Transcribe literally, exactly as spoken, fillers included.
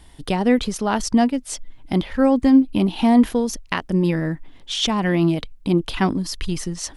He gathered his last nuggets and hurled them in handfuls at the mirror, shattering it in countless pieces.